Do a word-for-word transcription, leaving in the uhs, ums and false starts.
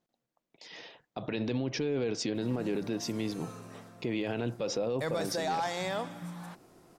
Aprende mucho de versiones mayores de sí mismo, que viajan al pasado para enseñar.